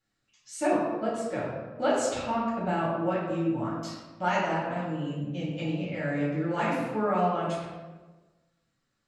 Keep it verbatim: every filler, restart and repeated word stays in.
So let's go. Let's talk about what you want. By that, I mean in any area of your life. We're all entrepreneurs.